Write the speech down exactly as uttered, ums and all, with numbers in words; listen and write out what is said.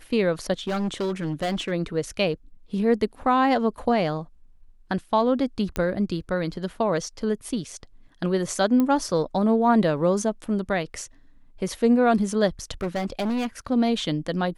fear of such young children venturing to escape, he heard the cry of a quail, and followed it deeper and deeper into the forest till it ceased, and with a sudden rustle Onawandah rose up from the brakes, his finger on his lips to prevent any exclamation that might